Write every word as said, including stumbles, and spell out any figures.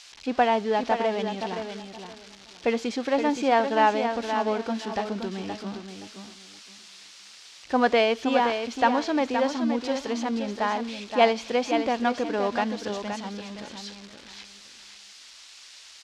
y para ayudarte a prevenirla. Pero si sufres de ansiedad grave, por favor, consulta con tu médico. Como te decía, estamos sometidos a mucho estrés ambiental y al estrés interno que provocan nuestros pensamientos.